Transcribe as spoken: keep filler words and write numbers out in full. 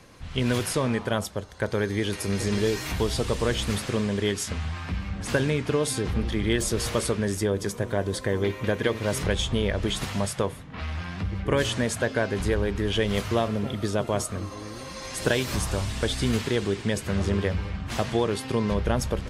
Инновационный транспорт, который движется над землей по высокопрочным струнным рельсам. Стальные тросы внутри рельсов способны сделать эстакаду Skyway до трех раз прочнее обычных мостов. Прочная эстакада делает движение плавным и безопасным. Строительство почти не требует места на земле. Опоры струнного транспорта